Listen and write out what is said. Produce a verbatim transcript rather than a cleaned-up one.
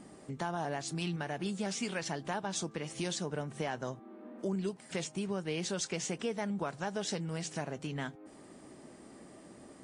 Cantaba a las mil maravillas y resaltaba su precioso bronceado. Un look festivo de esos que se quedan guardados en nuestra retina.